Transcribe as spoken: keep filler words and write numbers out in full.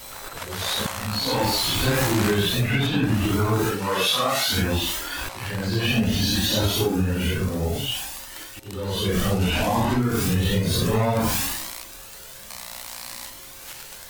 Stakeholders interested in developing more soft skills to transition into successful leadership roles. He is also a published author of Maintains the Law,